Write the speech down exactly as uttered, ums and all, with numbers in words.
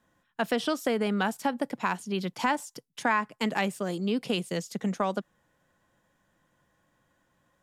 Officials say they must have the capacity to test, track, and isolate new cases to control the